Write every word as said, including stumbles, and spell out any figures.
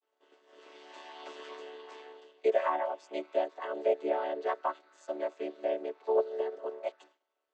I det här avsnittet använder jag en rabatt som jag fyller med podden och Next.